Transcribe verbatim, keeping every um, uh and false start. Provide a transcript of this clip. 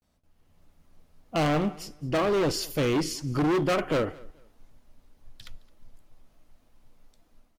Aunt Dahlia's face grew darker.